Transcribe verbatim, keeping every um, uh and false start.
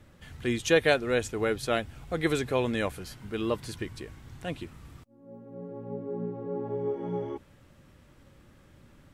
Please check out the rest of the website or give us a call in the office. We'd love to speak to you. Thank you.